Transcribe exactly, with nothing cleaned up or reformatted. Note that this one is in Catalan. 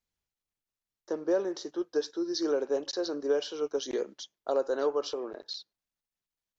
També a l'Institut d'Estudis Ilerdenses en diverses ocasions, a l'Ateneu Barcelonès.